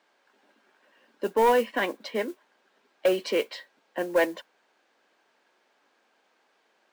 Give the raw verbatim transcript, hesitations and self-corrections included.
The boy thanked him, ate it, and went